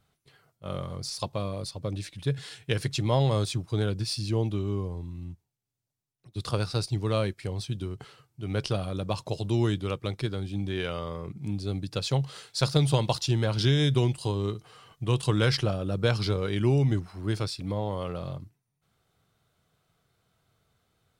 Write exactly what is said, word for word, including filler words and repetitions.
Euh, ce ne sera pas, sera pas en difficulté. Et effectivement, euh, si vous prenez la décision de, euh, de traverser à ce niveau-là et puis ensuite de, de mettre la, la barre cordeau et de la planquer dans une des, euh, une des habitations, certaines sont en partie immergées, d'autres, euh, d'autres lèchent la, la berge et l'eau, mais vous pouvez facilement euh, la...